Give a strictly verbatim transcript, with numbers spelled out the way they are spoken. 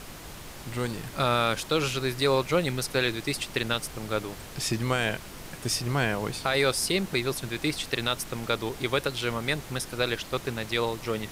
Джонни. А, что же ты сделал, Джонни? Мы сказали в две тысячи тринадцатом году. Седьмая. Это седьмая ось. iOS семь появился в две тысячи тринадцатом году. И в этот же момент мы сказали, что ты наделал, Джонни.